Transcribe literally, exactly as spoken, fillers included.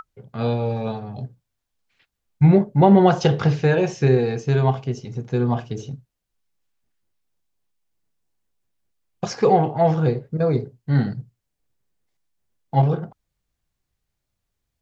Euh, moi, moi, ma matière préférée, c'est, c'est le marketing. C'était le marketing. Parce que en, en vrai, mais oui, hmm, en vrai,